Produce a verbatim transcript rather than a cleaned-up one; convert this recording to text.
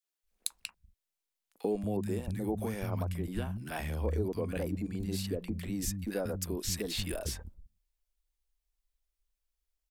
Ũmũthĩ nĩ gũkũheha makĩria na heho ĩgũthomera ithimi-inĩ cia degrees ithathatũ Celsius.